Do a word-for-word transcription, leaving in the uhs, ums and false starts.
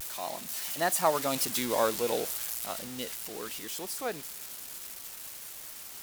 column. And that's how we're going to do our little uh, knit forward here. So let's go ahead and